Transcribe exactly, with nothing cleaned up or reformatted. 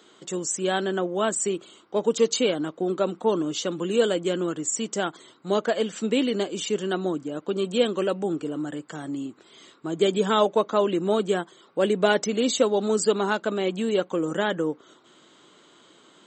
kinachohusiana na uasi kwa kuchochea na kuunga mkono shambulio la Januari sita mwaka elfu mbili na ishirini na moja kwenye jengo la bunge la Marekani. Majaji hao kwa kauli moja walibatilisha uamuzi wa mahakama ya juu ya Colorado